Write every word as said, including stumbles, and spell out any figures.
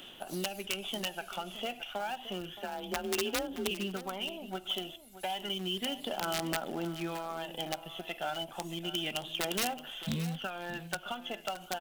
navigation as a concept for us is uh, young leaders leading the way, which is badly needed um, when you're in a Pacific Island community in Australia. Mm. So the concept of the